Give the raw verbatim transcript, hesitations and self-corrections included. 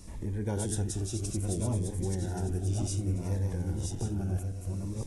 in regards to Section sixty-four, where uh, the G C C had uh, appointment of phone number.